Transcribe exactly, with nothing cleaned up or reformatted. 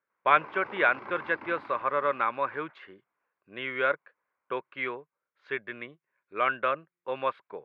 ପାଞ୍ଚଟି ଆନ୍ତର୍ଜାତୀୟ ସହରର ନାମ ହେଉଛି ନ୍ୟୁୟର୍କ, ଟୋକିଓ, ସିଡନୀ, ଲଣ୍ଡନ ଓ ମସ୍କୋ।